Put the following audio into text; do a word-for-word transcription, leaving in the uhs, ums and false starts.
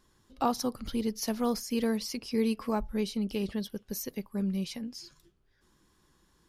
It also completed several theater security cooperation engagements with Pacific Rim nations.